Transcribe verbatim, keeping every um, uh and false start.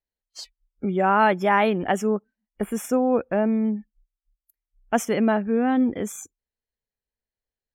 Ja, jein. Also es ist so, ähm, was wir immer hören, ist,